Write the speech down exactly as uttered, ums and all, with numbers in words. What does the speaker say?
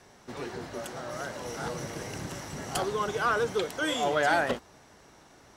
All right. All right, we're going to get. All right, let's do it. Three. Oh wait, two, I ain't.